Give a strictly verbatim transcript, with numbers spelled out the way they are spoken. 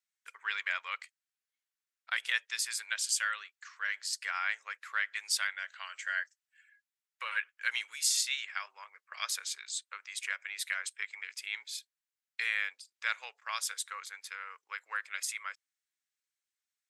a really bad look. I get this isn't necessarily Craig's guy. Like, Craig didn't sign that contract. But, I mean, we see how long the process is of these Japanese guys picking their teams. And that whole process goes into, like, where can I see my